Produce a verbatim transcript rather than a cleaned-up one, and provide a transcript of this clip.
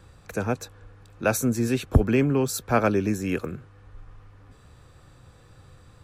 hat, lassen sie sich problemlos parallelisieren.